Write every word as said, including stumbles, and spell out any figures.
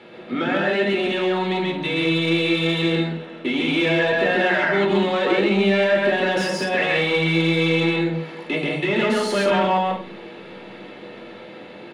مالك يوم الدين إياك نعبد وإياك نستعين اهدنا الصراط